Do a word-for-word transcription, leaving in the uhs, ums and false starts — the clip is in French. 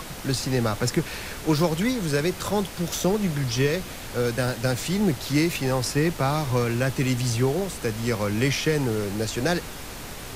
le cinéma? Parce qu'aujourd'hui, vous avez trente pour cent du budget euh, d'un, d'un film qui est financé par euh, la télévision, c'est-à-dire les chaînes nationales